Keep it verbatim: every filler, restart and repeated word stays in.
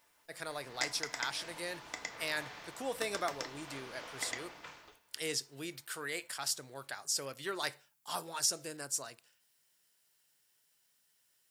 that kind of like lights your passion again. And the cool thing about what we do at Pursuit is we'd create custom workouts. So if you're like, I want something that's like